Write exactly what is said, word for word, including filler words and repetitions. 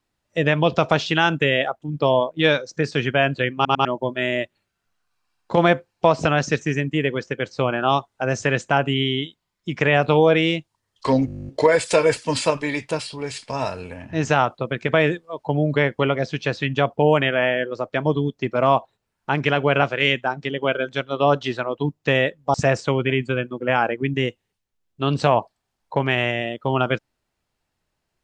ed è molto affascinante, appunto, io spesso ci penso e immagino come, come possano essersi sentite queste persone, no? Ad essere stati i creatori. Con questa responsabilità sulle spalle. Esatto, perché poi comunque quello che è successo in Giappone eh, lo sappiamo tutti, però anche la guerra fredda, anche le guerre al giorno d'oggi sono tutte possesso utilizzo del nucleare, quindi non so come, come una persona